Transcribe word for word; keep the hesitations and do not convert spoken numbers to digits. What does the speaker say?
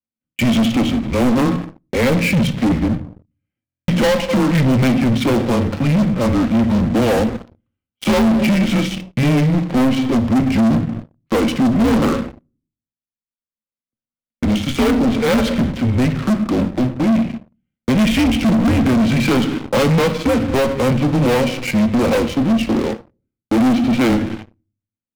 Jesus doesn't know her, and she's pagan. He talks to her, he will make himself unclean under Hebrew law. So Jesus, being of course a good Jew, tries to warn her. And his disciples ask him to make her go away. And he seems to agree then as he says, I'm not sent but unto the lost sheep of the house of Israel. That is to say,